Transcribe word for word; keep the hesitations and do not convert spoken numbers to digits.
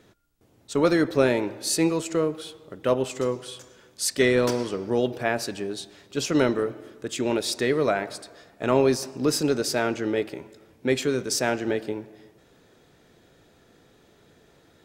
So whether you're playing single strokes or double strokes, scales or rolled passages, just remember that you want to stay relaxed and always listen to the sound you're making. Make sure that the sound you're making